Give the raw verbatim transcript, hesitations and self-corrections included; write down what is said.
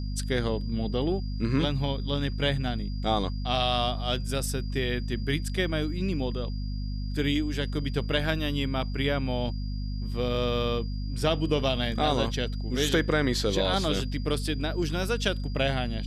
modelu, mm-hmm. len, ho, len je prehnaný. Áno. A, a zase tie, tie britské majú iný model, ktorý už akoby to preháňanie má priamo v zabudované áno. na začiatku. Už vieš, v tej premise vlastne. Áno, že ty proste na, už na začiatku preháňaš.